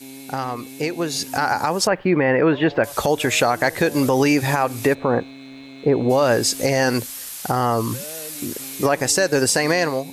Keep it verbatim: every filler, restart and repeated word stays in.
Um, it was, I, I was like you, man. It was just a culture shock. I couldn't believe how different it was. And um, like I said, they're the same animal.